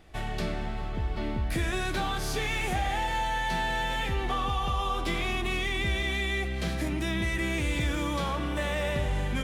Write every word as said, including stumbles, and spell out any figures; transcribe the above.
그것이 행복이니 흔들릴 이유 없네.